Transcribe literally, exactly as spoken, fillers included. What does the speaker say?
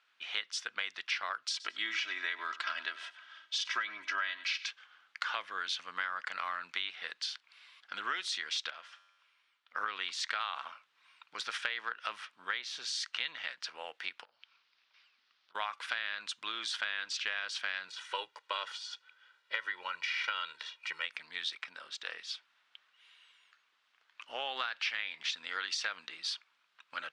hits that made the charts, but usually they were kind of string-drenched covers of American R and B hits. And the rootsier stuff, early ska, was the favorite of racist skinheads of all people. Rock fans, blues fans, jazz fans, folk buffs, everyone shunned Jamaican music in those days. All that changed in the early seventies when a